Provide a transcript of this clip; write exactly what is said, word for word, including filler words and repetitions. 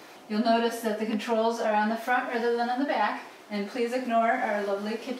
You'll notice that the controls are on the front rather than on the back, and please ignore our lovely kitchen